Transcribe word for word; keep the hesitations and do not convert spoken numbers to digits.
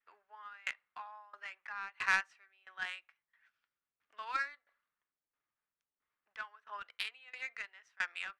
want all that God has for me. Like, Lord, don't withhold any of your goodness from me,